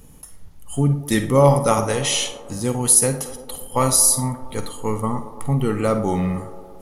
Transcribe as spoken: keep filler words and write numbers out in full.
Route des Bords d'Ardèche, zéro sept, trois cent quatre-vingts Pont-de-la-Baume